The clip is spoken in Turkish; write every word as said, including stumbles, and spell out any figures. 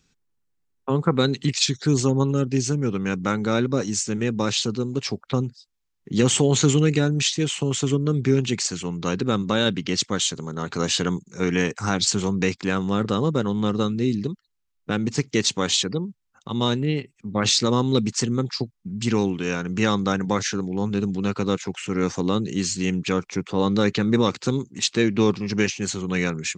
Kanka ben ilk çıktığı zamanlarda izlemiyordum ya. Ben galiba izlemeye başladığımda çoktan ya son sezona gelmişti ya son sezondan bir önceki sezondaydı. Ben bayağı bir geç başladım. Hani arkadaşlarım öyle her sezon bekleyen vardı ama ben onlardan değildim. Ben bir tık geç başladım. Ama hani başlamamla bitirmem çok bir oldu yani. Bir anda hani başladım. Ulan dedim bu ne kadar çok sürüyor falan. İzleyeyim, cart curt falan derken bir baktım işte dördüncü, beşinci sezona gelmişim.